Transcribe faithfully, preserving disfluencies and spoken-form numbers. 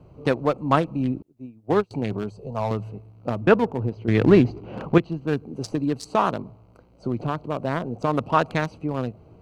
at what might be the worst neighbors in all of uh, biblical history, at least, which is the, the city of Sodom. So we talked about that, and it's on the podcast if you want to